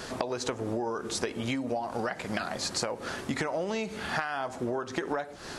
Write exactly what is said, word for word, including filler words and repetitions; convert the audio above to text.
a list of words that you want recognized. So you can only have words get recognized